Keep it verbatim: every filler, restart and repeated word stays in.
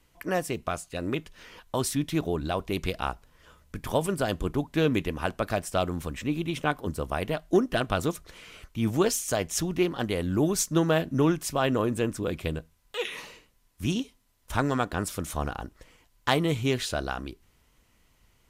Sebastian mit aus Südtirol laut D P A. Betroffen seien Produkte mit dem Haltbarkeitsdatum von Schnickedi-Schnack und so weiter. Und dann, pass auf, die Wurst sei zudem an der Losnummer null zwei neunzehn zu erkennen. Wie? Fangen wir mal ganz von vorne an. Eine Hirschsalami